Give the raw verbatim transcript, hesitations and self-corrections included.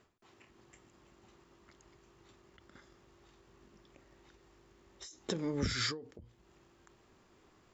в жопу